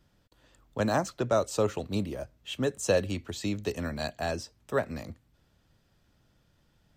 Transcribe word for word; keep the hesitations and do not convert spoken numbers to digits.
When asked about social media, Schmidt said he perceived the Internet as "threatening".